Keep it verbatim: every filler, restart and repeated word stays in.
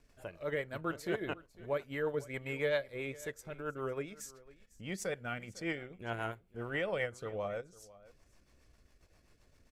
Okay, number two. What year was the Amiga A six hundred released? You said ninety-two. Uh-huh. The real answer was